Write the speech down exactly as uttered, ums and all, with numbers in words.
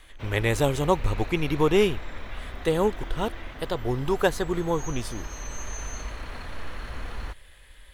মেনেজাৰজনক ভাবুকি নিদিব দেই। তেওঁৰ কোঠাত এটা বন্দুক আছে বুলি মই শুনিছোঁ।